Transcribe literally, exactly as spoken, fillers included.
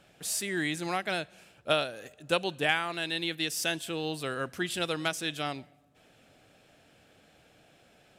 series, and we're not going to uh, double down on any of the essentials or, or preach another message on